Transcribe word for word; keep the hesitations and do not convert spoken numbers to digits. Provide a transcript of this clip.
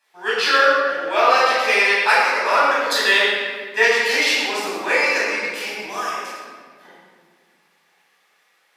richer and well-educated. I think a lot of people today, the education was the way that we became blind.